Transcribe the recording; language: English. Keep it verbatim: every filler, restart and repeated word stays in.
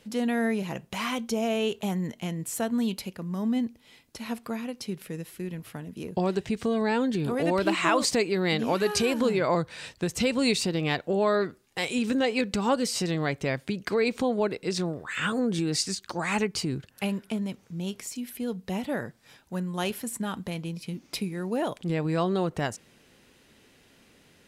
dinner, you had a bad day, and, and suddenly you take a moment to have gratitude for the food in front of you. Or the people around you, or, or the, people, the house that you're in, yeah. or the table you're, or the table you're sitting at, or even that your dog is sitting right there. Be grateful what is around you. It's just gratitude. And and it makes you feel better when life is not bending to, to your will. Yeah, we all know what that's.